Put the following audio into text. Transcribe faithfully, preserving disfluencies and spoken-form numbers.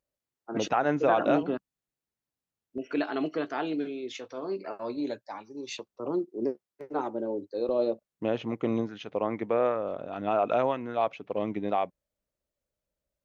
أنا ما شايف تعالَ ننزل كده على لأ ممكن القهوة. ممكن لأ، أنا ممكن أتعلّم الشطرنج أو آجي لك تعلّمني الشطرنج ونلعب أنا وأنت، إيه رأيك؟ ماشي، ممكن ننزل شطرنج بقى يعني على القهوة نلعب شطرنج، نلعب